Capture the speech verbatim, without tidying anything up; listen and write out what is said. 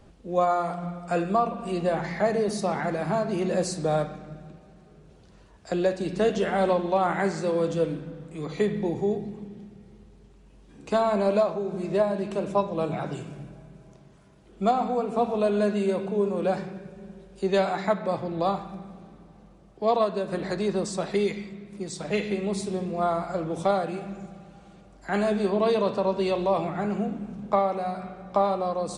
والمرء إذا حرص على هذه الأسباب التي تجعل الله عز وجل يحبه كان له بذلك الفضل العظيم. ما هو الفضل الذي يكون له إذا أحبه الله؟ ورد في الحديث الصحيح في صحيح مسلم والبخاري عن أبي هريرة رضي الله عنه قال قال رسول